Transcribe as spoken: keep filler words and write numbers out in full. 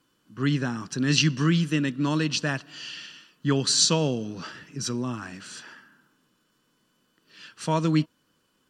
Breathe out. And as you breathe in, acknowledge that your soul is alive. Father, we